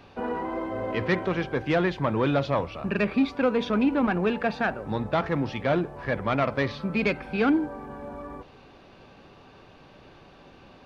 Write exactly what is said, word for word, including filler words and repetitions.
Efectos especiales, Manuel Lasaosa. Registro de sonido, Manuel Casado. Montaje musical, Germán Artés. Dirección,